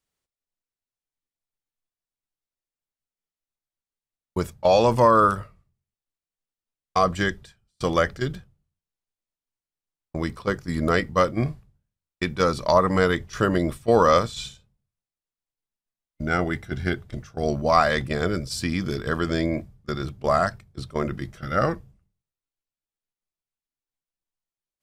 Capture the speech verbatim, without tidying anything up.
with all of our object selected, when we click the Unite button, it does automatic trimming for us. Now we could hit Control Y again and see that everything that is black is going to be cut out.